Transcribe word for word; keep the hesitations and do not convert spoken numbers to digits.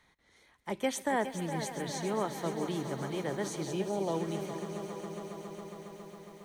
Aquesta administració afavorí de manera decisiva la unificació.